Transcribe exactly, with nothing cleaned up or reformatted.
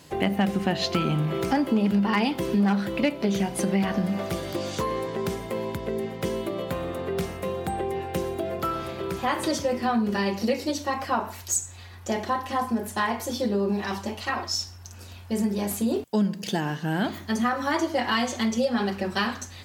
besser zu verstehen und nebenbei noch glücklicher zu werden. Herzlich willkommen bei Glücklich Verkopft, der Podcast mit zwei Psychologen auf der Couch. Wir sind Jessie und Clara und haben heute für euch ein Thema mitgebracht,